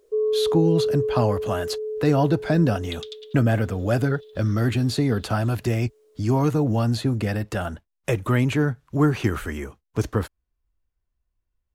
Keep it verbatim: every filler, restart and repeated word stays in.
Schools and power plants, they all depend on you. No matter the weather, emergency, or time of day, you're the ones who get it done. At Grainger, we're here for you with prof-